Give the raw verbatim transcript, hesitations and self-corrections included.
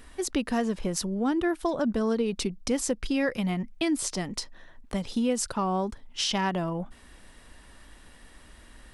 It is because of his wonderful ability to disappear in an instant that he is called Shadow.